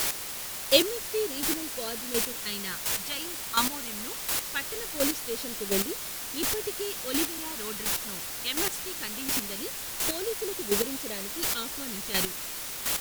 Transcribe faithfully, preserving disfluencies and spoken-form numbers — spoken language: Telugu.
ఎంఎస్టీ రీజనల్ కోఆర్డినేటర్ అయిన జైన్స్ అమోరిమ్ను పట్టణ పోలీస్ స్టేషన్కు వెళ్లి ఇప్పటికే ఒలివెరా రోడ్రిగ్స్ను ఎంఎస్టీ ఖండించిందని పోలీసులకు వివరించడానికి ఆహ్వానించారు.